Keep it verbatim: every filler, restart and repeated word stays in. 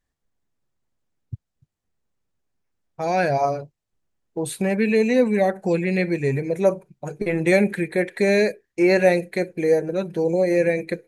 हाँ यार, उसने भी ले लिया, विराट कोहली ने भी ले लिया। मतलब इंडियन क्रिकेट के ए रैंक के प्लेयर, मतलब दोनों ए रैंक के